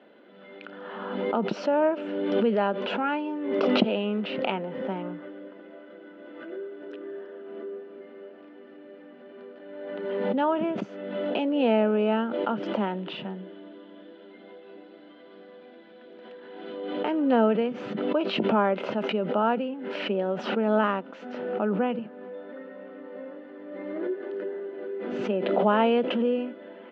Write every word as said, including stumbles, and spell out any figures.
Observe without trying to change anything. Notice any area of tension. And notice which parts of your body feels relaxed already. Sit quietly